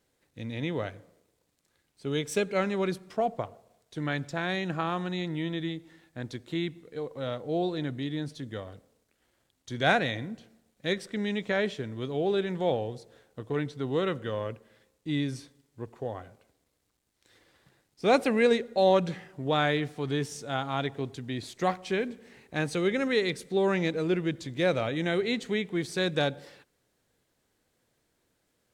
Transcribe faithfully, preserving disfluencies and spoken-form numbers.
in any way. So we accept only what is proper to maintain harmony and unity and to keep uh, all in obedience to God. To that end, excommunication, with all it involves, according to the Word of God, is required. So that's a really odd way for this uh, article to be structured, and so we're going to be exploring it a little bit together. You know, each week we've said that